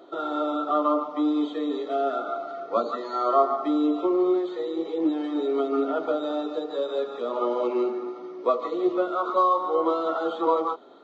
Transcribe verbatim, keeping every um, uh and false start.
ربي شيئا وسع ربي كل شيء علما أفلا تتذكرون وكيف أخاف ما أشركتم